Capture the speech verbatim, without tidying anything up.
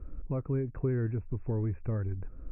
Luckily it cleared just before we started.